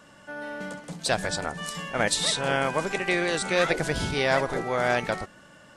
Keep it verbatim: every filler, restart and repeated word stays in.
Is that face or not? Alright, so what we're gonna do is go back over here where we were and got the